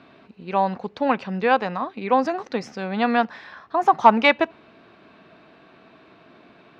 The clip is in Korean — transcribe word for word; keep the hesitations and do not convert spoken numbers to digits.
이런 고통을 견뎌야 되나? 이런 생각도 있어요. 왜냐면 항상 관계의 패